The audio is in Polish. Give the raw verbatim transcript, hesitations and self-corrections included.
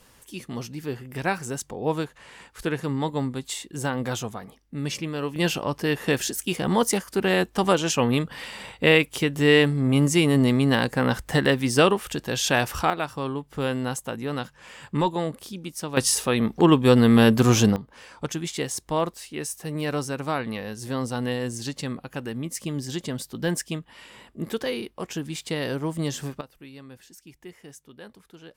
wszystkich możliwych grach zespołowych, w których mogą być zaangażowani. Myślimy również o tych wszystkich emocjach, które towarzyszą im, kiedy między innymi na ekranach telewizorów, czy też w halach lub na stadionach mogą kibicować swoim ulubionym drużynom. Oczywiście sport jest nierozerwalnie związany z życiem akademickim, z życiem studenckim. Tutaj oczywiście również wypatrujemy wszystkich tych studentów, którzy